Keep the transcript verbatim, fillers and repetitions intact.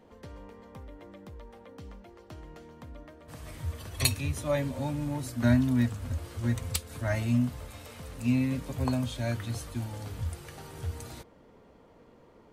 Okay, so I'm almost done with with frying. Ginito ko lang siya just to